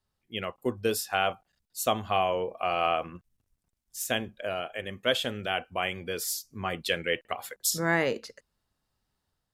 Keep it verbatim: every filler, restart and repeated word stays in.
you know, could this have somehow um, sent uh, an impression that buying this might generate profits? Right.